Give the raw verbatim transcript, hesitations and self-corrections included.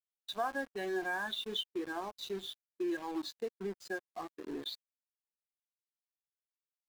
Twadde generaasje spiraaltsjes wie al in stik lytser as de earste.